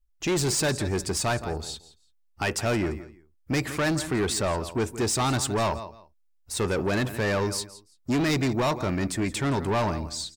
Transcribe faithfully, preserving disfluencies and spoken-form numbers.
Jesus said to his disciples, "I tell you, make friends for yourselves with dishonest wealth, so that when it fails, you may be welcome into eternal dwellings.